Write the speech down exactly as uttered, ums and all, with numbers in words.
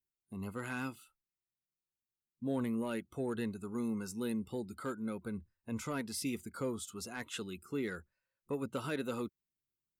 I never have. Morning light poured into the room as Lynn pulled the curtain open and tried to see if the coast was actually clear, but with the height of the hotel